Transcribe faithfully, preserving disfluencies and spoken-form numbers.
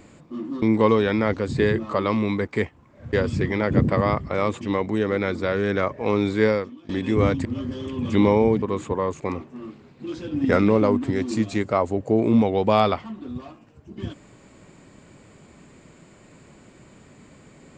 ngolo yanna ka se kalan mun bɛ kɛ ya seginna ka taga a y'a sɔrɔ jumabu ye bɛ na zawiya la onze heures midi waati juma o dɔrɔn sɔrɔ kɔnɔ yan nɔ la u tun ye ci ci k'a fɔ ko u mago b'a la